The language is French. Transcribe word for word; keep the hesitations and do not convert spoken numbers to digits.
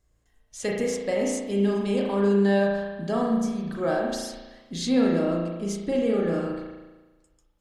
Cette espèce est nommée en l'honneur d'Andy Grubbs, géologue et spéléologue.